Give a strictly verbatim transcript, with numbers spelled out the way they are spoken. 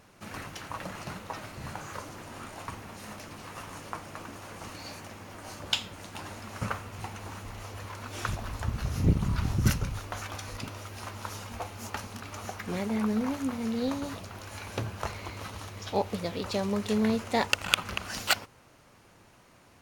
まだ飲むんだね。お、みどりちゃんも来ました。